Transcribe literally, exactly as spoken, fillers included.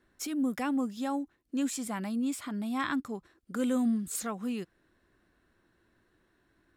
मोनसे मोगा-मोगियाव नेवसिजानायनि साननाया आंखौ गोलोमस्रावहोयो।